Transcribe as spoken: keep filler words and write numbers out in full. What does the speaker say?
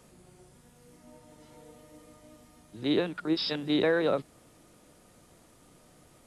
The increase in the area of